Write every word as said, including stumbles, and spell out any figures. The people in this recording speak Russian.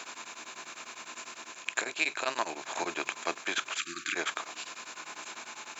какие каналы входят в подписку смотрешка